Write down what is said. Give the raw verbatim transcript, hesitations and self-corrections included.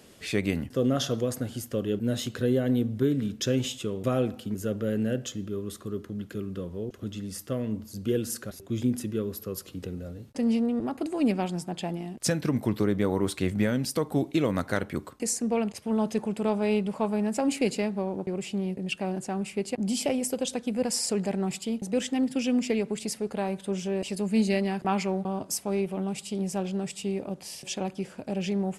Siegień. To nasza własna historia. Nasi krajanie byli częścią walki za B N R, czyli Białoruską Republikę Ludową. Pochodzili stąd, z Bielska, z Kuźnicy Białostockiej i tak dalej. Ten dzień ma podwójnie ważne znaczenie. Centrum Kultury Białoruskiej w Białymstoku, Ilona Karpiuk. Jest symbolem wspólnoty kulturowej i duchowej na całym świecie, bo Białorusini mieszkają na całym świecie. Dzisiaj jest to też taki wyraz solidarności z Białorusinami, którzy musieli opuścić swój kraj, którzy siedzą w więzieniach, marzą o swojej wolności i niezależności od wszelakich reżimów.